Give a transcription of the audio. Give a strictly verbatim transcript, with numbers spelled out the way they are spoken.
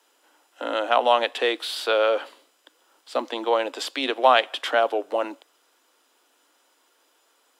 uh, how long it takes uh, something going at the speed of light to travel one